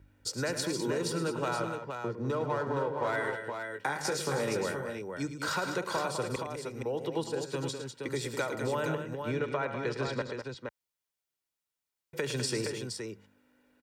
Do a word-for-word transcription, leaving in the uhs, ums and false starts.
NetSuite lives in the cloud with no hardware required, access from anywhere. You cut the cost of maintaining multiple systems because you've got one unified business efficiency.